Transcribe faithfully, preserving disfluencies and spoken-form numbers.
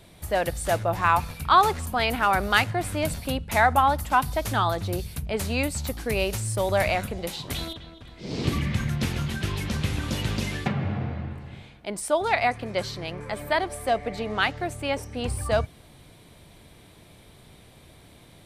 episode of SopoHow, I'll explain how our Micro C S P parabolic trough technology is used to create solar air conditioning. In solar air conditioning, a set of Sopogy Micro C S P SOP